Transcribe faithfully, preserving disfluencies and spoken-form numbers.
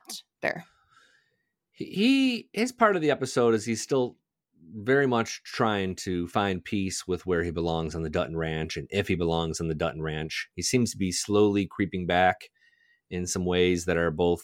there. He, his part of the episode is he's still very much trying to find peace with where he belongs on the Dutton Ranch, and if he belongs on the Dutton Ranch. He seems to be slowly creeping back in some ways that are both